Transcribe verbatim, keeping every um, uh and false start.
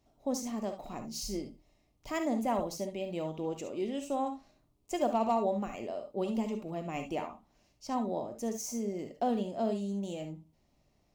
或是它的款式，它能在我身边留多久，也就是说这个包包我买了我应该就不会卖掉。像我这次二零二一年